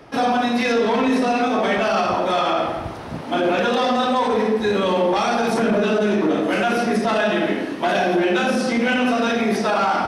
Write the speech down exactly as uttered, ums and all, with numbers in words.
సంబంధించి లోన్ ఇస్తారని బయట ఒక మరి ప్రజల్లో అందరిలో బాగా తెలిసిన ప్రజలందరికీ కూడా వెండర్స్ ఇస్తారని చెప్పి మరి వెండర్స్ స్ట్రీట్ వెండర్స్ అందరికీ ఇస్తారా?